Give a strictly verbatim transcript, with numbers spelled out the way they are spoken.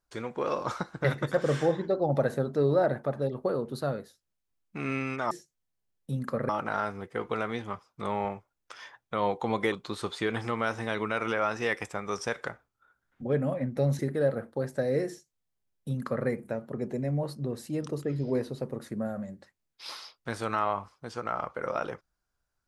Yo no puedo. Es que es a propósito como para hacerte dudar, es parte del juego, tú sabes. Mm, No, no, Incorrecto. nada, me quedo con la misma. No, no, como que tus opciones no me hacen alguna relevancia ya que están tan cerca. Bueno, entonces sí que la respuesta es incorrecta, porque tenemos doscientos seis huesos aproximadamente. Me sonaba, me sonaba, pero dale.